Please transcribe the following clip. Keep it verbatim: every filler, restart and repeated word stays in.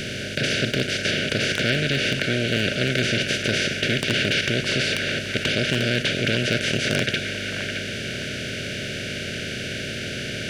Das Verdienst, das strenge Figuren angesichts des tödlichen Sturzes Betroffenheit oder Entsetzen zeigt.